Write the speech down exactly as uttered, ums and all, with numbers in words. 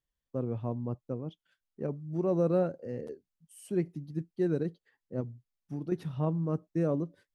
ve ham madde var. Ya buralara e, sürekli gidip gelerek ya buradaki ham maddeyi alıp